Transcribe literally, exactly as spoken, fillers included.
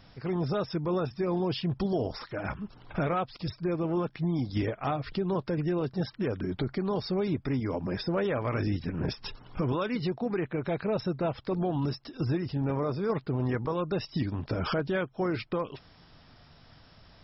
Экранизация была сделана очень плоско. Арабски следовало книге, а в кино так делать не следует. У кино свои приемы, своя выразительность. В «Лолите» Кубрика как раз эта автономность зрительного развертывания была достигнута, хотя кое-что